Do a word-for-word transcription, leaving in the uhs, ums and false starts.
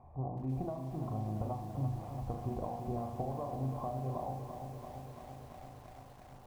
wo wir belasten können. Belasten, das geht auch der Forsa-Umfrage auf.